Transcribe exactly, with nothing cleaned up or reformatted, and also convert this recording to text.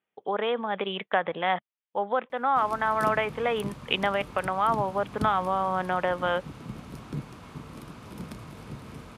ஒரே மாதிரி இருக்காதுல்ல. ஒவ்வொருத்தனும் அவன் அவனோட இதுல இன் இன்னோவேட் பண்ணுவான். ஒவ்வொருத்தனும் அவன் அவனோட வ